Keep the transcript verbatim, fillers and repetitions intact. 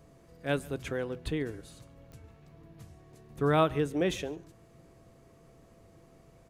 as the Trail of Tears. Throughout his mission,